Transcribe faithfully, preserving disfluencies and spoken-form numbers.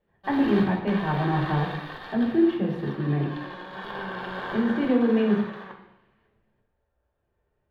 and the impact they have on our health and the food choices we make. In the studio with me is